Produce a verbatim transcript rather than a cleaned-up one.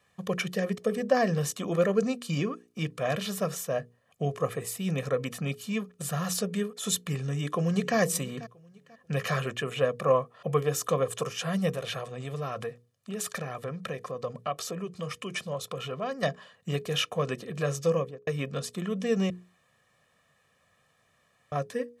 почуття відповідальності у виробників і, перш за все, у професійних робітників засобів суспільної комунікації, не кажучи вже про обов'язкове втручання державної влади. Яскравим прикладом абсолютно штучного споживання, яке шкодить для здоров'я та гідності людини,